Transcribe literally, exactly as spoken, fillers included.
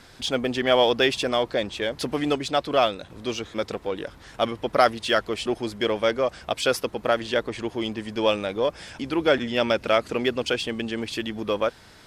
będzie miała odejście na Okęcie, co powinno być naturalne w dużych metropoliach, aby poprawić jakość ruchu zbiorowego, a przez to poprawić jakość ruchu indywidualnego. I druga linia metra, którą jednocześnie będziemy chcieli budować,